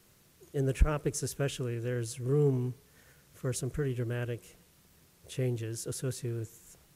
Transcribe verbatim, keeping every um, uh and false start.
in the tropics especially, there's room for some pretty dramatic changes associated with